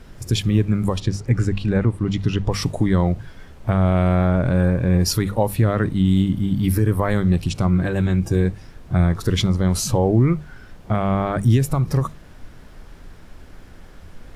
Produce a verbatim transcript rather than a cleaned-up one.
Jesteśmy jednym właśnie z egzekillerów, ludzi, którzy poszukują e, e, swoich ofiar i, i, i wyrywają im jakieś tam elementy, e, które się nazywają soul. E, jest tam trochę